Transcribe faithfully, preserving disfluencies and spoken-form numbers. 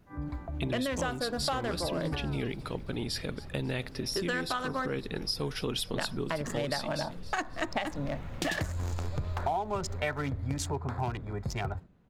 In and response, there's also the some Western engineering companies have enacted Is serious corporate and social responsibility no, I just policies. Made that one up. Testing you. Almost every useful component you would see on the